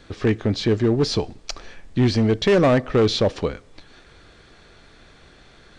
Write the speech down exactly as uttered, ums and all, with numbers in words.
the frequency of your whistle using the T L I Crow software.